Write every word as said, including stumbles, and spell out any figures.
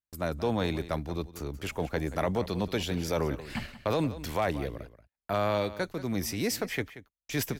знаю, дома или там будут пешком ходить на работу, но точно не за руль. Потом два евро. А как вы думаете, есть вообще чисто